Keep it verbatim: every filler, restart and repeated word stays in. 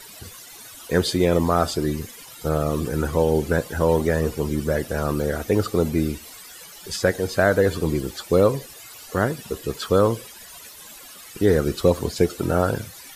M C Animosity um, and the whole that whole game's gonna be back down there. I think it's gonna be the second Saturday. It's gonna be the twelfth, right? The, the twelfth. Yeah, the twelfth from six to nine.